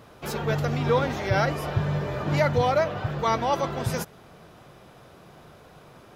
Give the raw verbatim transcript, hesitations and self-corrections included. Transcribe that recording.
cinquenta milhões de reais. E agora, com a nova concessão